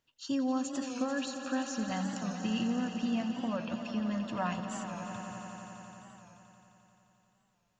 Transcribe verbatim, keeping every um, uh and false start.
He was the first president of the European Court of Human Rights.